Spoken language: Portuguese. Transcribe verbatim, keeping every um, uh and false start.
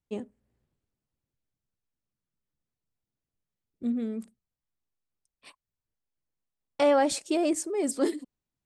Uhum. É, eu acho que é isso mesmo.